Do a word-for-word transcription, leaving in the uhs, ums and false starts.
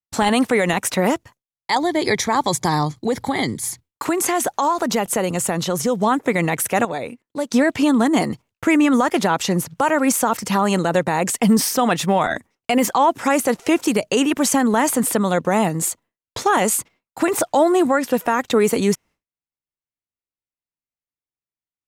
Planning for your next trip? Elevate your travel style with Quince. Quince has all the jet-setting essentials you'll want for your next getaway, like European linen, premium luggage options, buttery soft Italian leather bags, and so much more. And is all priced at fifty to eighty percent less than similar brands. Plus, Quince only works with factories that use